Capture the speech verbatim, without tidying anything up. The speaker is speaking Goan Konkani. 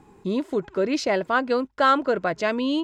हीं फुटकरीं शॅल्फां घेवन काम करपाचें आमी?